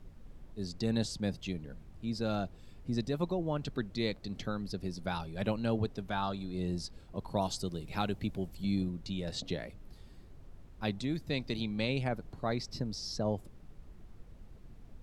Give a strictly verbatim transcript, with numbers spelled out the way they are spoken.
is Dennis Smith Junior He's a he's a difficult one to predict in terms of his value. I don't know what the value is across the league. How do people view D S J? I do think that he may have priced himself